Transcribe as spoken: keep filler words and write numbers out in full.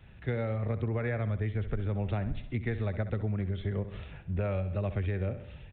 que retrobaré ara mateix després de molts anys i que és la cap de comunicació de, de la Fageda,